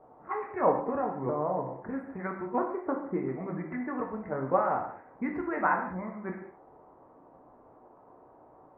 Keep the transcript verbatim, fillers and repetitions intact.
할 게 없더라고요. 그래서 제가 또 서치 서치 뭔가 느낌적으로 본 결과 유튜브에 많은 동영상들이